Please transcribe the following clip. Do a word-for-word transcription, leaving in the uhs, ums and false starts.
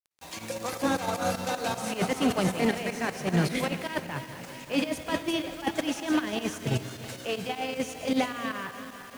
siete cincuenta y nueve se nos fue Cata. Ella es Patricia Maestre. Ella es la